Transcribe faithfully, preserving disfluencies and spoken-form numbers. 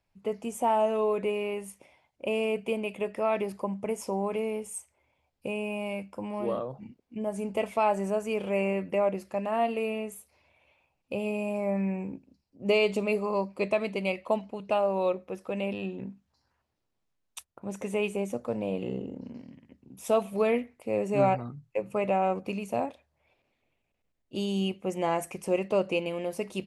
sintetizadores, eh, tiene creo que varios compresores, eh, como en- Wow. unas interfaces así red de varios canales. em, de hecho me dijo que también tenía el computador, pues con el, ¿cómo es que se dice eso? Con el software que se va Ajá. que fuera a utilizar. Y pues nada, es que sobre todo tiene unos equipos